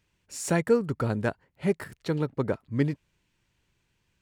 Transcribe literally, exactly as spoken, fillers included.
cycle ꯗꯨꯀꯥꯟꯗ ꯍꯦꯛ ꯆꯪꯂꯛꯄꯒ minute